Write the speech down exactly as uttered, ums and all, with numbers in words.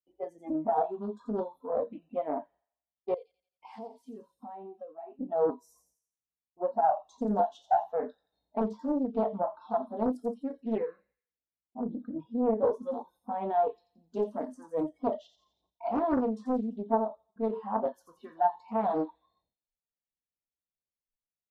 is an invaluable tool for a beginner. It helps you to find the right notes without too much effort until you get more confidence with your ear and you can hear those little finite differences in pitch, and until you develop good habits with your left hand.